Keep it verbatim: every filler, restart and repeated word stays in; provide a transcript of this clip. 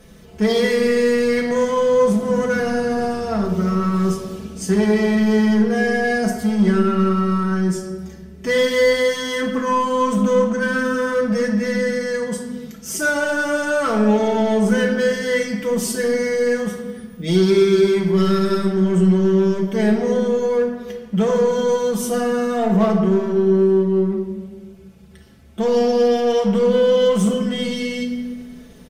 Temos moradas celestiais, templos do grande Deus, são os eleitos seus. Vivamos no temor do Salvador. Todos unidos